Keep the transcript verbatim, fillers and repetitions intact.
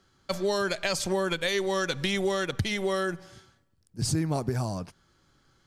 F word, an S word, an A word, a B word, a P word. The C might be hard.